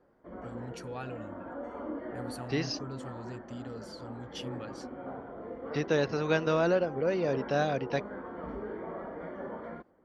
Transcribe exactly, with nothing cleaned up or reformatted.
Juego mucho Valorant. Me gustan Sí, s- mucho los juegos de tiros, son muy chimbas. sí, todavía estás jugando Valorant, bro, y ahorita, ahorita